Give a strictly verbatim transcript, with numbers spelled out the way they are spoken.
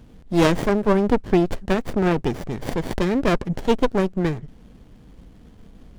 Yes, I'm going to preach. That's my business. So stand up and take it like men.